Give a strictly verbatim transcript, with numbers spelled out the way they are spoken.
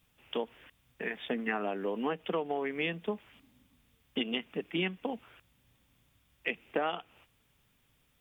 eh, señalarlo. Nuestro movimiento en este tiempo está